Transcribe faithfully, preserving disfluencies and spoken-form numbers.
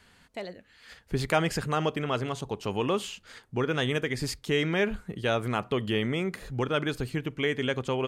Θέλετε. Φυσικά μην ξεχνάμε ότι είναι μαζί μας ο Κοτσόβολος. Μπορείτε να γίνετε κι εσείς gamer για δυνατό gaming. Μπορείτε να μπείτε στο here to play τελεία κοτσόβολος